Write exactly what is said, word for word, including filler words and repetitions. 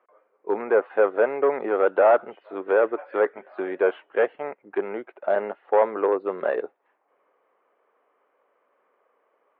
Um der Verwendung Ihrer Daten zu Werbezwecken zu widersprechen, genügt eine formlose Mail.